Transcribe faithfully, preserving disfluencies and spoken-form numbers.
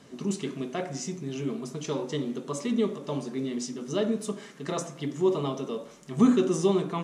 Вот русских мы так действительно и живем. Мы сначала тянем до последнего, потом загоняем себя в задницу. Как раз таки вот она, вот этот выход из зоны комфорта.